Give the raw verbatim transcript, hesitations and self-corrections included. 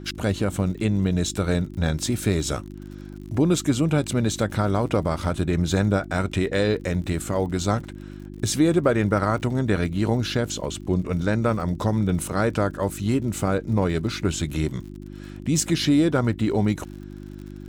Sprecher von Innenministerin Nancy Faeser. Bundesgesundheitsminister Karl Lauterbach hatte dem Sender R T L N T V gesagt, es werde bei den Beratungen der Regierungschefs aus Bund und Ländern am kommenden Freitag auf jeden Fall neue Beschlüsse geben. Dies geschehe, damit die Omikron